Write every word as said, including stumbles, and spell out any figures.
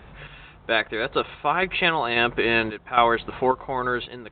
back there. That's a five channel amp, and it powers the four corners in the